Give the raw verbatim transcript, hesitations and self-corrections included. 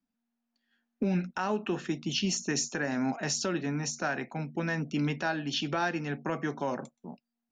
Un auto-feticista estremo è solito innestare componenti metallici vari nel proprio corpo.